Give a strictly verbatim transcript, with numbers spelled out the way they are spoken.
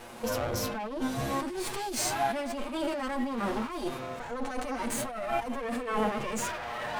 This was right? Look at his face. There's thinking that of me in my life. I look like him, I swear. I do it here when I